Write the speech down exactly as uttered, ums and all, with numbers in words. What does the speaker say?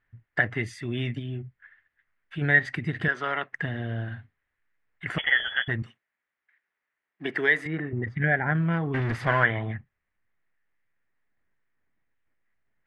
بتاعت السويدي. في مدارس كتير كده ظهرت آه، الفترة اللي فاتت دي، بتوازي الثانوية العامة والصنايع يعني.